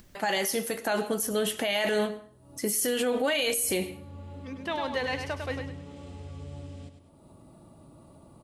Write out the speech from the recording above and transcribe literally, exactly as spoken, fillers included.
Parece um infectado quando você não espera. Não sei se você jogou esse. Então, o The Last of Us...